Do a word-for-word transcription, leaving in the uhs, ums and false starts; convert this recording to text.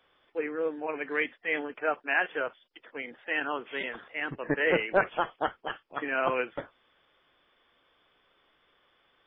ruined one of the great Stanley Cup matchups between San Jose and Tampa Bay, which, you know, is